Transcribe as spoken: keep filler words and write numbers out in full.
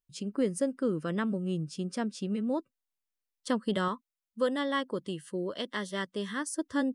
chính quyền dân cử vào năm một nghìn chín trăm chín mươi mốt. Trong khi đó, vợ Na Lai của tỷ phú Ed Aja Tehad xuất thân